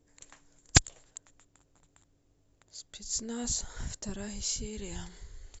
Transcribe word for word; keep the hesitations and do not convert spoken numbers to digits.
спецназ вторая серия